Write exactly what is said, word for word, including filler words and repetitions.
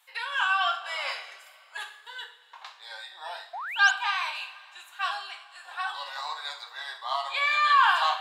Do all of this. Yeah, you're right. It's okay. Just hold it. Just hold it. Hold it at the very bottom. Yeah. And then the top